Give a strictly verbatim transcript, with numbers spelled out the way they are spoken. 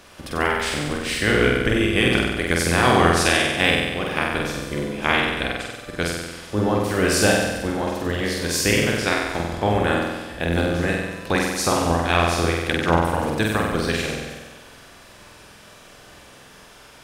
interaction, which should be hidden, because now we're saying, hey, what happens if you hide that? Because we want to reset, we want to reuse the same exact component and then place it somewhere else so it can drop from a different position.